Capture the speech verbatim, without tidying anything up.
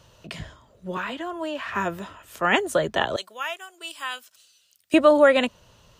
why don't we have friends like that? Like, why don't we have people who are going to